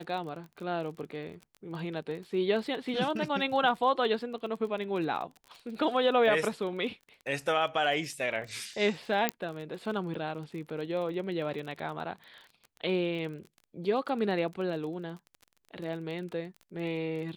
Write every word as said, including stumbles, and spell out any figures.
cámara, claro, porque imagínate, si yo si, si yo no tengo ninguna foto, yo siento que no fui para ningún lado. ¿Cómo yo lo voy a es, presumir? Esto va para Instagram. Exactamente, suena muy raro, sí, pero yo, yo me llevaría una cámara. Eh, yo caminaría por la luna, realmente. Me